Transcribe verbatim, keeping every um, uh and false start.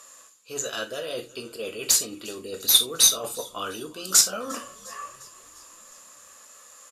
His other acting credits include episodes of Are You Being Served?